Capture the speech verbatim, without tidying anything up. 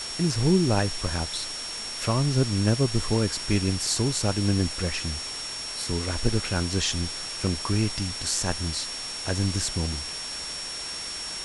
In his whole life, perhaps, Franz had never before experienced so sudden an impression, so rapid a transition from gaiety to sadness as in this moment.